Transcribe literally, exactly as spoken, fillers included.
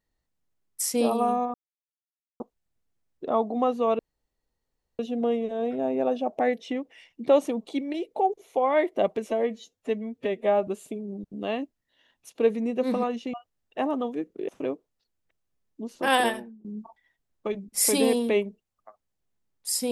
Sim. Ela, algumas horas de manhã, e aí ela já partiu. Então, assim, o que me conforta, apesar de ter me pegado assim, né, desprevenida, é Uhum. falar, gente, ela não viveu, não É, sofreu, foi, foi de sim, repente. sim.